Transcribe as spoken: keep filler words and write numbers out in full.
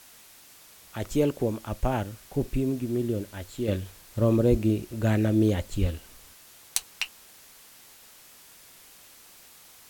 Achiel kuom apar kopim gi milion achiel romre gi gana mia achiel.